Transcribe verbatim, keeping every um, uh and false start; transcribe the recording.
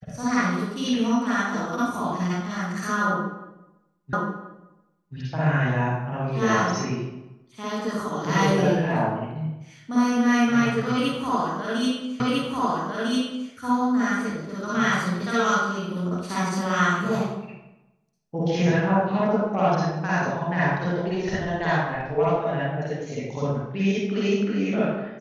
สถานที่ทุกที่มีห้องน้ำแต่ว่าต้องขอพนักงานเข้าวิตายละเอาอีกใช่แล้วสิใช่เธอขอได้เธอเลย จะขายไม่ไม่ไม่เธอก็รีบขอแล้วก็รีบก็รีบขอแล้วก็รีบเข้าห้องน้ำเสร็จแล้วเธอก็มาฉันก็จะรอเธออยู่ตรงแบบชานชาลานี่แหละโอเคแล้วถ้าถ้าจะตอนฉันมาจากห้องน้ำเธอต้องเรียกฉันดังๆนะเพราะว่าตอนนั้นมันจะมีเสียงคนแบบกรี๊ดกรี๊ดกรี๊ดแบบ